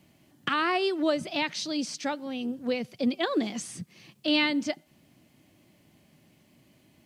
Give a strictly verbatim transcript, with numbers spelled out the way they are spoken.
I was actually struggling with an illness, and